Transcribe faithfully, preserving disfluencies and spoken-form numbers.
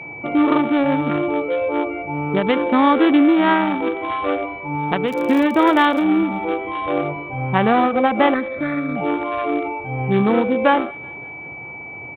Sur eux, il y avait tant de lumière, avec eux dans la rue. Alors la belle affaire, le nom du bal